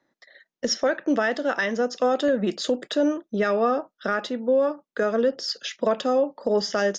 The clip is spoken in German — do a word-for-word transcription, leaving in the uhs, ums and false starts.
Es folgten weitere Einsatzorte wie Zutphen, Jauer, Ratibor, Görlitz, Sprottau, Großsalzach